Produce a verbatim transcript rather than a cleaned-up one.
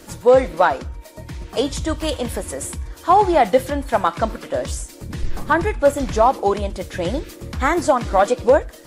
worldwide. H two K Infosys, how we are different from our competitors. one hundred percent job-oriented training, hands-on project work,